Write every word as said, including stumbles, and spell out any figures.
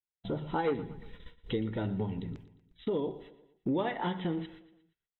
So high chemical bonding. So why atoms